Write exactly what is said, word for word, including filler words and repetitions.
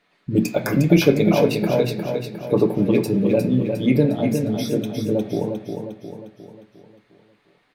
Mit akribischer Genauigkeit protokollierte Melanie jeden einzelnen Schritt im Labor.